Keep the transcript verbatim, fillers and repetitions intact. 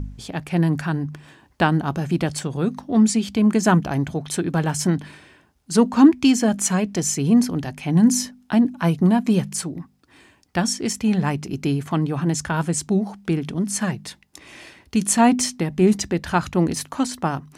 ich erkennen kann, dann aber wieder zurück, um sich dem Gesamteindruck zu überlassen. So kommt dieser Zeit des Sehens und Erkennens ein eigener Wert zu. Das ist die Leitidee von Johannes Graves Buch Bild und Zeit. Die Zeit der Bildbetrachtung ist kostbar,